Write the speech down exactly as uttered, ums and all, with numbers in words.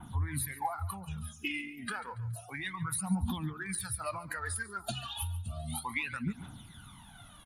provincia de Huasco. Y claro, hoy día conversamos con Lorencia Salamanca Becerra, porque ella también